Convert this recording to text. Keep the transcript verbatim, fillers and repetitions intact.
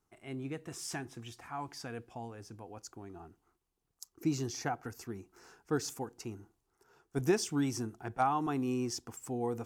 And you get this sense of just how excited Paul is about what's going on. Ephesians chapter three, verse fourteen. For this reason, I bow my knees before the